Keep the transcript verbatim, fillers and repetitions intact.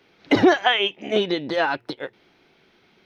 I need a doctor.